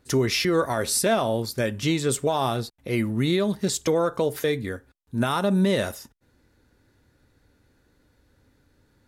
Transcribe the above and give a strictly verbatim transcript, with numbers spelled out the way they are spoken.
to assure ourselves that Jesus was a real historical figure, not a myth.